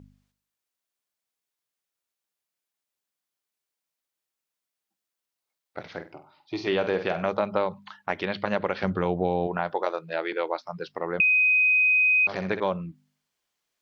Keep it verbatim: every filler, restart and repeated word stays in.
Perfecto. Sí, sí, ya te decía, no tanto. Aquí en España, por ejemplo, hubo una época donde ha habido bastantes problemas. Gente con